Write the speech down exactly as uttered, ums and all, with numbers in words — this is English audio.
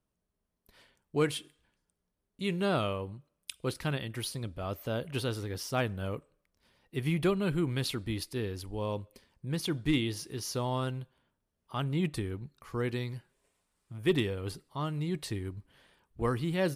Which, you know, what's kind of interesting about that, just as like a side note, if you don't know who MrBeast is, well, MrBeast is someone on YouTube creating videos on YouTube where he has